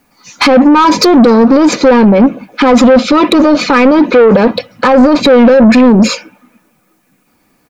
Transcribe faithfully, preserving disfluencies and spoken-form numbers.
Headmaster Douglas Flamen has referred to the final product as the Field of Dreams.